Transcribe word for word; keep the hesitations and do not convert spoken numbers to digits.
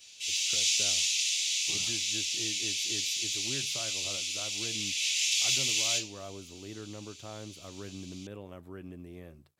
stressed out. It just, just it, it's it's it's a weird cycle. How that, I've ridden, I've done the ride where I was the leader a number of times. I've ridden in the middle and I've ridden in the end.